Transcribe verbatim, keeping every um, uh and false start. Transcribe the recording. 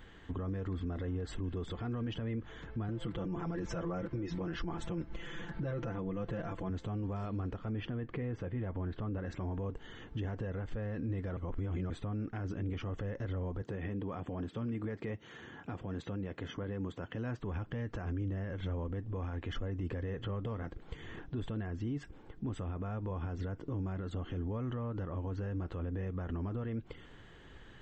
پروگرام روزمره سرود و سخن را میشنویم. من سلطان محمد سرور میزبان شما هستم. در تحولات افغانستان و منطقه میشنوید که سفیر افغانستان در اسلام آباد جهت رفع نگرانی هندوستان از انکشاف روابط هند و افغانستان میگوید که افغانستان یک کشور مستقل است و حق تأمین روابط با هر کشور دیگر را دارد. دوستان عزیز، مصاحبه با حضرت عمر زاخیلوال را در آغاز مطالب برنامه داریم.